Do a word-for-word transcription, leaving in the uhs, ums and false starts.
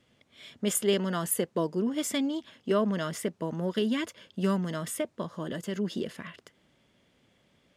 مثل مناسب با گروه سنی یا مناسب با موقعیت یا مناسب با حالات روحی فرد.